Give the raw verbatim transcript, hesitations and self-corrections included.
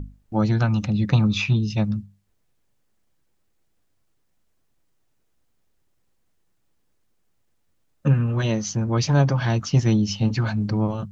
活就让你感觉更有趣一些呢？嗯，我也是，我现在都还记得以前就很多。